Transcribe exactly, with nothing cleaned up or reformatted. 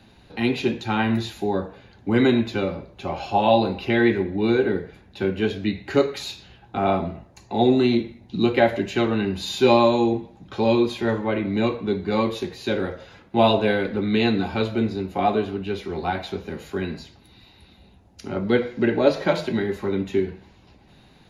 Ancient times for women to, to haul and carry the wood or to just be cooks, um, only look after children and sew clothes for everybody, milk the goats, et cetera, while the men, the husbands and fathers would just relax with their friends. Uh, but, but it was customary for them to.